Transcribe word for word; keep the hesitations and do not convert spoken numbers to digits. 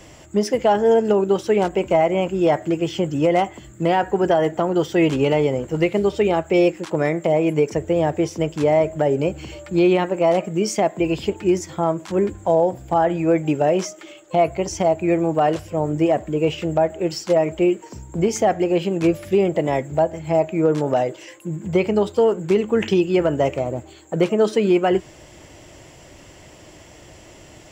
मैं इसके ख्याल से लोग दोस्तों यहाँ पे कह रहे हैं कि ये एप्लीकेशन रियल है। मैं आपको बता देता हूँ दोस्तों ये रियल है या नहीं। तो देखें दोस्तों यहाँ पे एक कमेंट है, ये देख सकते हैं यहाँ पे इसने किया है एक भाई ने, ये यहाँ पे कह रहा है कि this application is harmful of for your device, hackers hack your mobile from the application but it's reality this application give free internet but hack your mobile. देखें दोस्तों बिल्कुल ठीक ये बंदा कह रहा है। देखें दोस्तों ये वाली